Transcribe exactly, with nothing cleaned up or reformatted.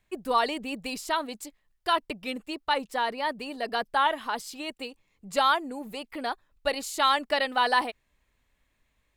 ਦੁਆਲੇ ਦੇ ਦੇਸ਼ਾਂ ਵਿੱਚ ਘੱਟ ਗਿਣਤੀ ਭਾਈਚਾਰਿਆਂ ਦੇ ਲਗਾਤਾਰ ਹਾਸ਼ੀਏ 'ਤੇ ਜਾਣ ਨੂੰ ਵੇਖਣਾ ਪਰੇਸ਼ਾਨ ਕਰਨ ਵਾਲਾ ਹੈ।